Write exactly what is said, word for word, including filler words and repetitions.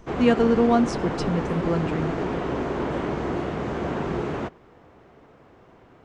The other little ones were timid and blundering.